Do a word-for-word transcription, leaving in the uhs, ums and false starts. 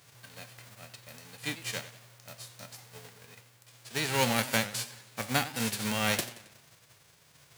and left and right again in the future. That's, that's the ball, really. So these are all my effects. I've mapped them to my